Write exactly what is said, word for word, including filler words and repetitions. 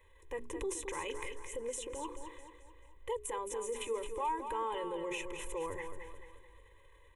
Spectable strike, said Mister Bell. That sounds as if you were far gone in the worship of Thor.